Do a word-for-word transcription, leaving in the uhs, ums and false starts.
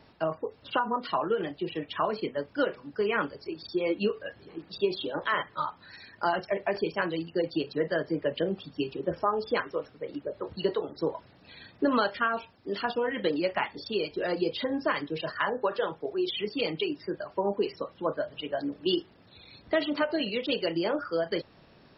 呃双方讨论了就是朝鲜的各种各样的这些有呃一些悬案啊，呃而而且向着一个解决的这个整体解决的方向做出的一个动一个动作。那么他他说日本也感谢就呃也称赞就是韩国政府为实现这一次的峰会所做的这个努力，但是他对于这个联合的